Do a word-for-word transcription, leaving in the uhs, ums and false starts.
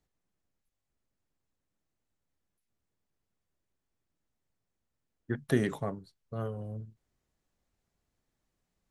ยุติความเออ